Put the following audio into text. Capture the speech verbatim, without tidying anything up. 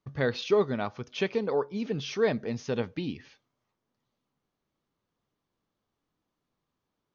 Prepare stroganoff with chicken or even shrimp instead of beef.